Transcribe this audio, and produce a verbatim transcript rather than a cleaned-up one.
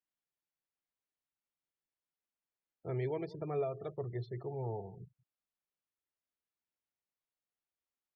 A mí igual me sienta mal la otra porque soy como,